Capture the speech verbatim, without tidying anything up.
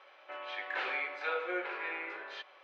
She cleans up her cage.